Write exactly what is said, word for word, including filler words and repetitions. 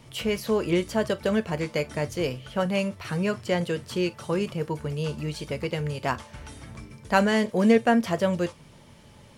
최소 일 차 접종을 받을 때까지 현행 방역 제한 조치 거의 대부분이 유지되게 됩니다. 다만 오늘 밤 자정부터